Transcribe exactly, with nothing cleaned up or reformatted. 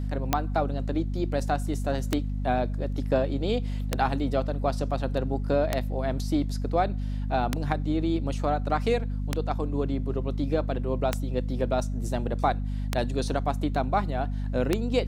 akan memantau dengan teliti prestasi statistik uh, ketika ini, dan ahli jawatankuasa pasaran terbuka F O M C Persekutuan uh, menghadiri mesyuarat terakhir untuk tahun dua ribu dua puluh tiga pada dua belas hingga tiga belas Disember depan. Dan juga sudah pasti tambahnya ringgit